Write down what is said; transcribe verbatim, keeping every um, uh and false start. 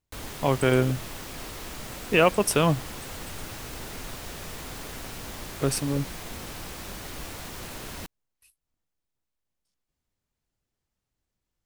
Ok. E yeah, pode ser, mano. Vai ser bom.